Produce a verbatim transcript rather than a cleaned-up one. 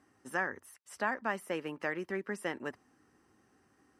Desserts. Start by saving thirty-three percent with